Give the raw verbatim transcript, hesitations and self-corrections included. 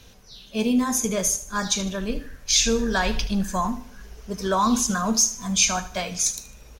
Erinaceids are generally shrew-like in form, with long snouts and short tails.